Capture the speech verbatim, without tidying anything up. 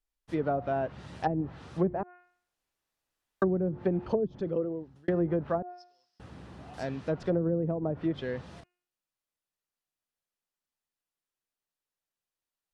about that. And without, I would have been pushed to go to a really good private school, and that's going to really help my future.